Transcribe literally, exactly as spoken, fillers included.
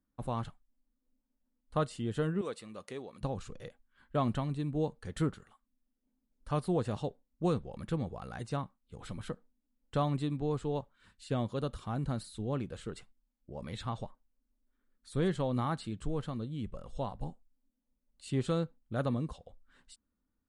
沙发上。他起身热情地给我们倒水，让张金波给制止了。他坐下后问我们这么晚来家有什么事。张金波说想和他谈谈所里的事情，我没插话，随手拿起桌上的一本画报，起身来到门口，